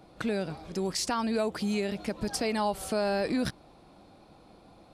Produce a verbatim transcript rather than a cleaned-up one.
Kleuren. Ik bedoel, ik sta nu ook hier. Ik heb tweeënhalf uh, uur